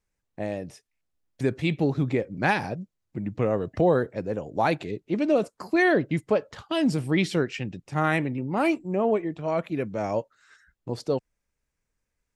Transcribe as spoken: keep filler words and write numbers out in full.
And the people who get mad when you put out a report and they don't like it, even though it's clear you've put tons of research into time and you might know what you're talking about, they'll still